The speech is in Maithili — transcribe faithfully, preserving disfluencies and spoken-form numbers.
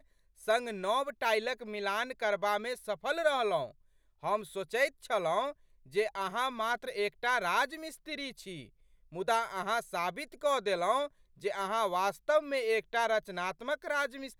सङ्ग नव टाइलक मिलान करबामे सफल रहलहुँ। हम सोचैत छलहुँ जे अहाँ मात्र एकटा राजमिस्त्री छी, मुदा अहाँ साबित कऽ देलहुँ जे अहाँ वास्तवमे एकटा रचनात्मक राजमिस्त्री छी।